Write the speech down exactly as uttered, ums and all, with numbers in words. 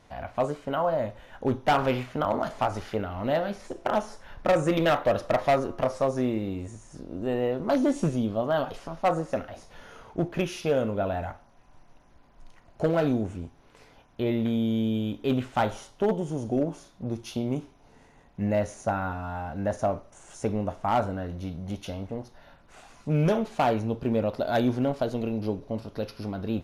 Era, fase final é... Oitavas de final não é fase final, né? Mas para as eliminatórias, para fase, as fases é, mais decisivas, né? Mais fases finais. O Cristiano, galera, com a Juve, ele, ele faz todos os gols do time nessa, nessa segunda fase, né, de, de Champions. Não faz no primeiro... A Juve não faz um grande jogo contra o Atlético de Madrid,